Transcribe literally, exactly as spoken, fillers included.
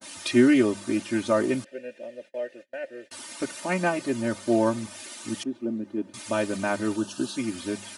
Material creatures are infinite on the part of matter, but finite in their form, which is limited by the matter which receives it.